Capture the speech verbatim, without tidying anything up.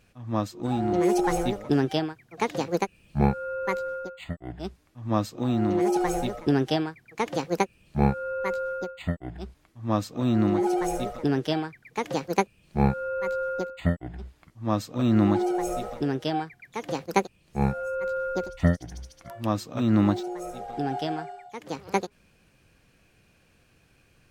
Más uno. Ni manquema. Kakya, witak. Ma. Pak. Más uno. Ni manquema. Kakya, witak. Ma. Pak. Más uno. Ni manquema. Kakya, witak. Ma. Pak. Más uno. Ni manquema. Kakya, witak. Ma. Pak. Más uno. Ni manquema. Kakya, witak.